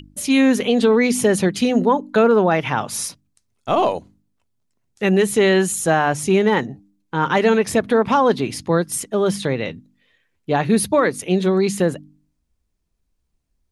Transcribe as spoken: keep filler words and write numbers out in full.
Use Angel Reese says her team won't go to the White House. Oh. And this is uh, C N N. Uh, I don't accept her apology. Sports Illustrated. Yahoo Sports. Angel Reese says